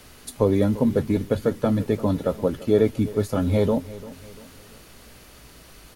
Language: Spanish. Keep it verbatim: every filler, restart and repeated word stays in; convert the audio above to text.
podían competir perfectamente contra cualquier equipo extranjero.